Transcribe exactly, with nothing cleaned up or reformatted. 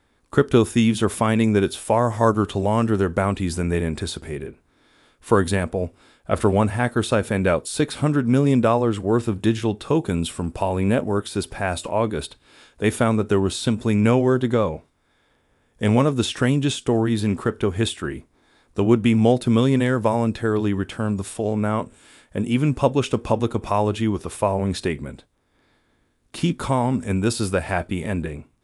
Crypto thieves are finding that it's far harder to launder their bounties than they'd anticipated. For example, after one hacker siphoned out six hundred million dollars worth of digital tokens from Poly Networks this past August, they found that there was simply nowhere to go. In one of the strangest stories in crypto history, the would-be multimillionaire voluntarily returned the full amount and even published a public apology with the following statement: "Keep calm, and this is the happy ending."